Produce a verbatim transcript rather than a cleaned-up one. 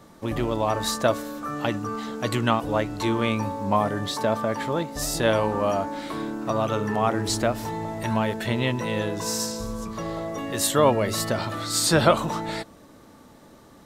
We do a lot of stuff. I, I do not like doing modern stuff, actually. So uh, a lot of the modern stuff, in my opinion, is is throwaway stuff. So.